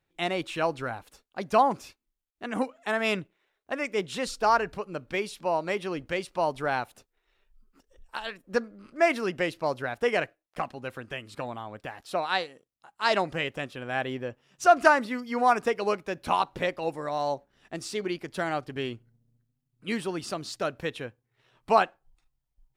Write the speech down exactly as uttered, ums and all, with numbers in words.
N H L draft. I don't. And who? And I mean, I think they just started putting the baseball, Major League Baseball draft. Uh, the Major League Baseball draft, they got a couple different things going on with that. So I I don't pay attention to that either. Sometimes you, you want to take a look at the top pick overall and see what he could turn out to be. Usually some stud pitcher. But